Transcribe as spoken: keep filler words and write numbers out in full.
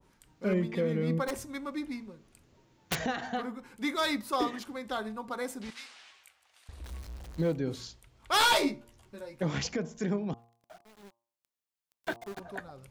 A Ai, minha caramba. Bibi parece mesmo a Bibi, mano. Diga aí, pessoal, nos comentários, não parece a Bibi? Meu Deus. Ai! Peraí, eu acho que eu destruí uma. Não perguntou nada.